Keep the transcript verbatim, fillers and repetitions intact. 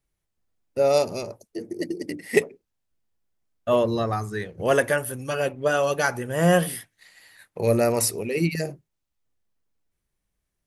اه اه. اه والله العظيم، ولا كان في دماغك بقى وجع دماغ ولا مسؤولية؟